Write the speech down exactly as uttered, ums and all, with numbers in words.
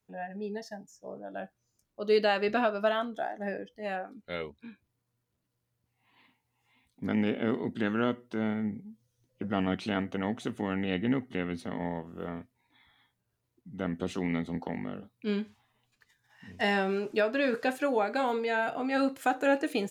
eller är det mina känslor eller, och det är där vi behöver varandra, eller hur? Det är... oh. Men upplever du att eh, ibland att klienterna också får en egen upplevelse av eh, den personen som kommer? Mm. Mm. Um, jag brukar fråga om jag, om jag uppfattar att det finns